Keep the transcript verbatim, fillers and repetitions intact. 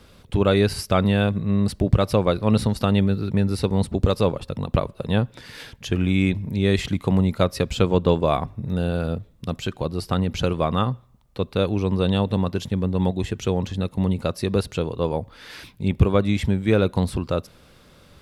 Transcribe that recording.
która jest w stanie współpracować. One są w stanie między sobą współpracować tak naprawdę, nie? Czyli jeśli komunikacja przewodowa na przykład zostanie przerwana, to te urządzenia automatycznie będą mogły się przełączyć na komunikację bezprzewodową. I prowadziliśmy wiele konsultacji